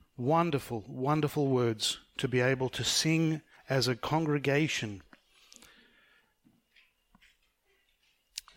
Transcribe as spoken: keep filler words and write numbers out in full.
Wonderful, wonderful words to be able to sing as a congregation.